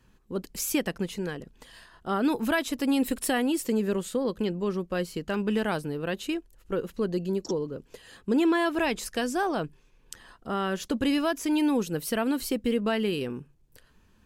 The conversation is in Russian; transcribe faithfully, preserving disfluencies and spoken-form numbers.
Вот все так начинали. Ну, врач – это не инфекционист и не вирусолог, нет, боже упаси. Там были разные врачи, вплоть до гинеколога. Мне моя врач сказала, что прививаться не нужно, все равно все переболеем.